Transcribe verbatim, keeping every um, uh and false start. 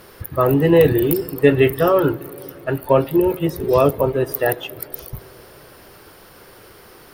Bandinelli then returned and continued his work on the statue.